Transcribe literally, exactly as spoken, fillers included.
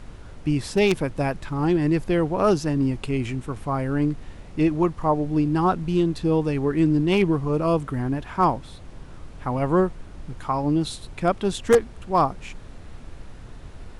be safe at that time, and if there was any occasion for firing, it would probably not be until they were in the neighborhood of Granite House. However, the colonists kept a strict watch.